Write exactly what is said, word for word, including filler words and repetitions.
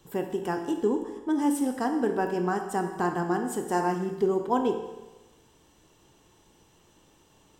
Vertikal itu menghasilkan berbagai macam tanaman secara hidroponik.